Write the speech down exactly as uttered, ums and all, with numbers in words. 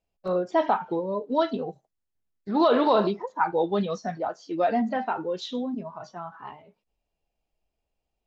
呃，在法国蜗牛，如果如果离开法国，蜗牛算比较奇怪，但在法国吃蜗牛好像还